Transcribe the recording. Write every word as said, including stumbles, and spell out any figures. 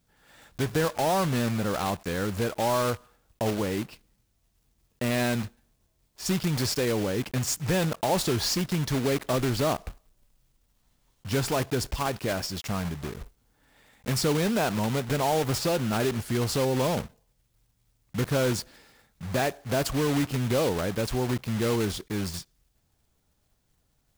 That there are men that are out there that are awake and seeking to stay awake, and then also seeking to wake others up, just like this podcast is trying to do. And so in that moment, then all of a sudden, I didn't feel so alone, because that that's where we can go, right? That's where we can go is is